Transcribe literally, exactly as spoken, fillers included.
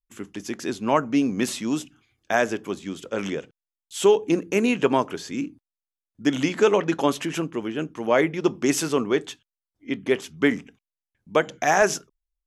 fifty-six is not being misused as it was used earlier. So in any democracy, the legal or the constitutional provision provide you the basis on which it gets built. But as